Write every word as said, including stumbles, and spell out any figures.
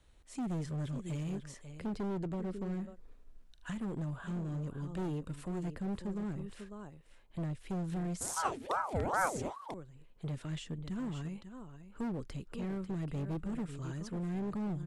See these little eggs, continued the butterfly. I don't know how long it will be before they come to life, and I feel very sick, very sick. And if I should die, who will take care of my baby butterflies when I am gone?